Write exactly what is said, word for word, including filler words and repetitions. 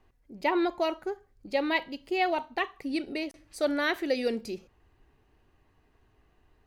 jamma korka jamaɗɗi kewat dakka yimɓe so naafila yonti